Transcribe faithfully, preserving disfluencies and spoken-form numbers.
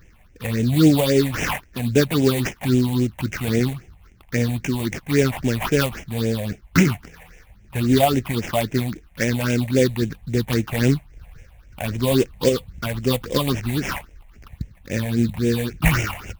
uh, new ways and better ways to, to train and to experience myself the, the reality of fighting, and I am glad that, that I can. I've got all, I've got all of this, and uh,